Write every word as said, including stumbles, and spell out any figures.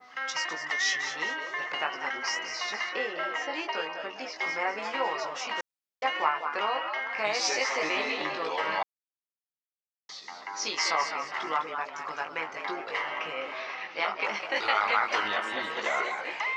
Ci scusi, C? Ripetato da lui stesso e inserito in quel disco meraviglioso uscito nel duemilaquattro che è Sette veli intorno. Sì, so che tu lo ami particolarmente, tu e anche... e anche... L'amata mia figlia.